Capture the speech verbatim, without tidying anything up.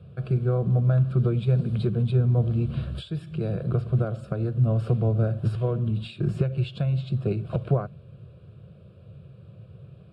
takiego momentu dojdziemy, gdzie będziemy mogli wszystkie gospodarstwa jednoosobowe zwolnić z jakiejś części tej opłaty.